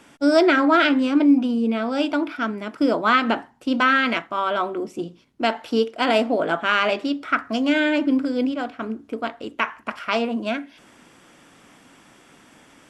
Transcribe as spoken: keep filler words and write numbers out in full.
เออนะว่าอันเนี้ยมันดีนะเว้ยต้องทำนะเผื่อว่าแบบที่บ้านอ่ะปอลองดูสิแบบพริกอะไรโหระพาอะไรที่ผักง่ายๆพื้นๆที่เราทำทุกวันไอ้ตักตะไคร้อะไรเงี้ย